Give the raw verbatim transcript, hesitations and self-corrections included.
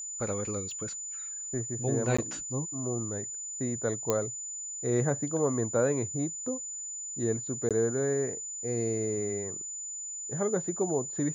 para verla después. Sí, sí, se Moon llama Knight, ¿no? Moon Knight. Sí, tal cual. Es así como ambientada en Egipto y el superhéroe eh, es algo así como, si